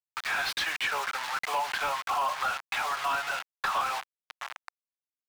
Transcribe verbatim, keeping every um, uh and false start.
has two children with long-term partner Carolina Kyle.